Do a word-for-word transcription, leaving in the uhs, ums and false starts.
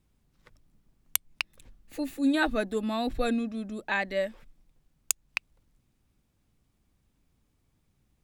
Fufu nye ʋedomawo ƒe nuɖuɖu aɖe.